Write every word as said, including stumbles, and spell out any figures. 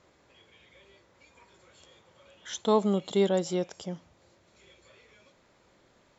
что внутри розетки